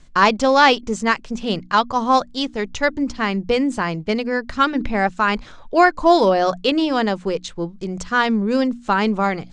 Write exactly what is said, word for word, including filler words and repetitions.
iDelight does not contain alcohol, ether, turpentine, benzine, vinegar, common paraffine, or coal oil, any one of which will in time ruin fine varnish.